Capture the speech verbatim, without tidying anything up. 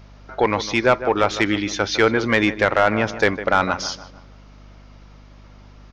conocida por las civilizaciones mediterráneas tempranas.